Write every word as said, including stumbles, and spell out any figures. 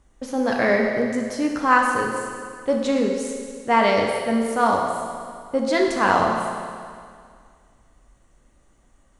on the earth into two classes, the Jews, that is, themselves, the Gentiles.